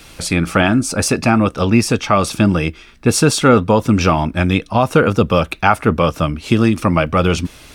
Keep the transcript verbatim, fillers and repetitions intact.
and Friends, I sit down with Elisa Charles Finley, the sister of Botham Jean and the author of the book After Botham, Healing from My Brother's